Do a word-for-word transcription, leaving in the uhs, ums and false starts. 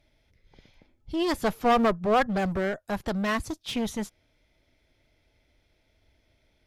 He is a former board member of the Massachusetts